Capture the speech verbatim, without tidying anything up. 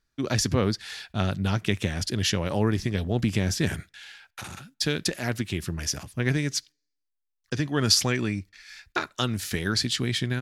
I suppose, uh, not get cast in a show I already think I won't be cast in, uh, to to advocate for myself. Like I think it's, I think we're in a slightly not unfair situation now,